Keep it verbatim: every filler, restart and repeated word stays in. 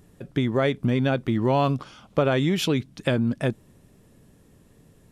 Be right, may not be wrong, but I usually am at